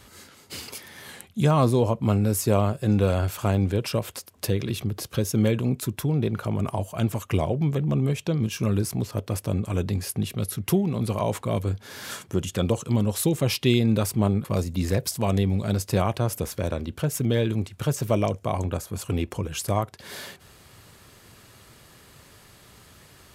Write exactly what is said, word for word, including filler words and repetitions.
Ja, so hat man es ja in der freien Wirtschaft täglich mit Pressemeldungen zu tun. Den kann man auch einfach glauben, wenn man möchte. Mit Journalismus hat das dann allerdings nicht mehr zu tun. Unsere Aufgabe würde ich dann doch immer noch so verstehen, dass man quasi die Selbstwahrnehmung eines Theaters, das wäre dann die Pressemeldung, die Presseverlautbarung, das, was René Polish sagt,